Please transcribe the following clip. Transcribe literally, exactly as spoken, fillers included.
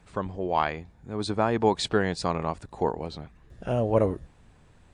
from Hawaii. That was a valuable experience on and off the court, wasn't it? Uh, what a